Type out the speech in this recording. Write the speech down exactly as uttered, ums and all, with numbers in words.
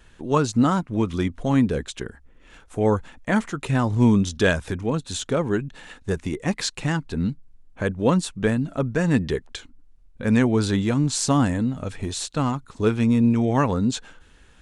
was not Woodley Poindexter, for after Calhoun's death it was discovered that the ex-captain had once been a Benedict, and there was a young scion of his stock living in New Orleans